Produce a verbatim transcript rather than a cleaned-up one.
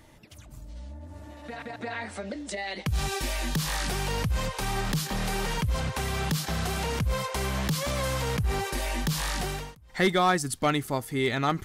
Back, back from the dead. Hey guys, it's Bunnyfuff here, and I'm